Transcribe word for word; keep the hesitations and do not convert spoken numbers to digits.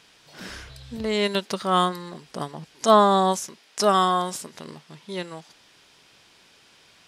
Lehne dran und dann noch das und das und dann machen wir hier noch